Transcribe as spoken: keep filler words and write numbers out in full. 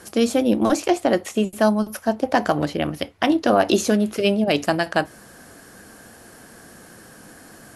と一緒にもしかしたら釣り竿も使ってたかもしれません。兄とは一緒に釣りには行かなかった。